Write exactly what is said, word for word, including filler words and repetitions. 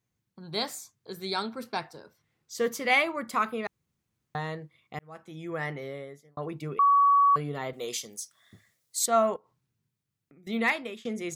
And this is The Young Perspective. So today we're talking about the U N and what the U N is and what we do in the United Nations. So the United Nations is